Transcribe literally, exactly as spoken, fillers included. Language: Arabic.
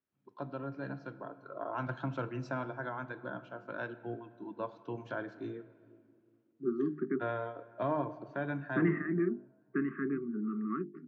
لا قدّر الله تلاقي نفْسك بعد عندك خمسة وأربعين سَنة والّا حاجة وعندك بقى مش عارفة قلب وض وضغط ومش عارف إيه. بالضبط ف كده. آه، ففعلًا تاني حاول. حاجة تاني حاجة من الممنوعات